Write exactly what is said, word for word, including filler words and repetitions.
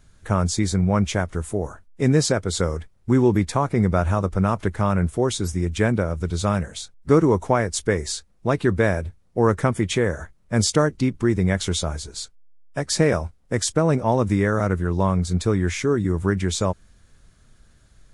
Panopticon Season one Chapter four. In this episode, we will be talking about how the Panopticon enforces the agenda of the designers. Go to a quiet space, like your bed, or a comfy chair, and start deep breathing exercises. Exhale, expelling all of the air out of your lungs until you're sure you have rid yourself